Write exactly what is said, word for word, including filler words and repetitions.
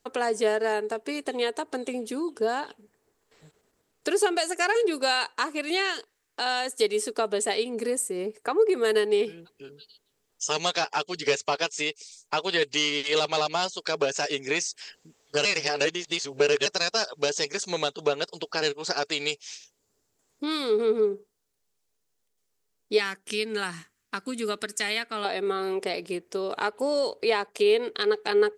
pelajaran, tapi ternyata penting juga. Terus sampai sekarang juga akhirnya uh, jadi suka bahasa Inggris sih. Kamu gimana nih? Sama Kak, aku juga sepakat sih. Aku jadi lama-lama suka bahasa Inggris. Gara-gara ada di Zuber, ternyata bahasa Inggris membantu banget untuk karirku saat ini. Hmm, hmm, hmm. Yakin lah. Aku juga percaya kalau emang kayak gitu. Aku yakin anak-anak